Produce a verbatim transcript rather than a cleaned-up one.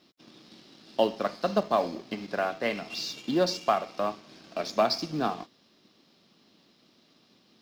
El tractat de pau entre Atenes i Esparta es va signar.